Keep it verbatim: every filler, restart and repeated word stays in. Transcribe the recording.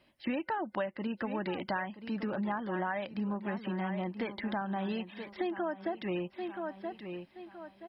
ရွေးကောက်ပွဲကတိကဝတ်တွေအတိုင်းပြည်သူအများလိုလားတဲ့ဒီမိုကရေစီနိုင်ငံသစ်ထူထောင်နိုင်ရေးစိန်ခေါ်ချက်တွေစိန်ခေါ်ချက်တွေစိန်ခေါ်ချက်